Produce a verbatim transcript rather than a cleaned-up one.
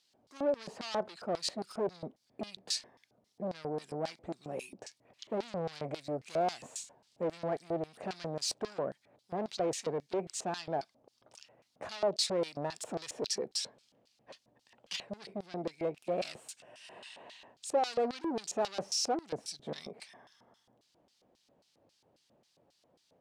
And it was hard because you couldn't eat, you know, where the white people ate. They didn't want to give you gas. They didn't want you to come in the store. One place had a big sign up, "Colored trade not solicited." We wanted to get gas. So they wouldn't even sell us sodas to drink.